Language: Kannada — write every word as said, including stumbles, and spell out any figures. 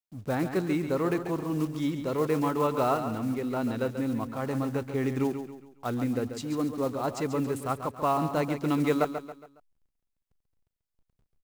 ಬ್ಯಾಂಕಲ್ಲಿ ದರೋಡೆಕೋರರು ನುಗ್ಗಿ ದರೋಡೆ ಮಾಡುವಾಗ ನಮ್ಗೆಲ್ಲ ನೆಲದ್ಮೇಲ್ ಮಕಾಡೆ ಮಲ್ಗಕ್ ಹೇಳಿದ್ರು. ಅಲ್ಲಿಂದ ಜೀವಂತವಾಗಿ ಆಚೆ ಬಂದ್ರೆ ಸಾಕಪ್ಪ ಅಂತಾಗಿತ್ತು ನಮ್ಗೆಲ್ಲ.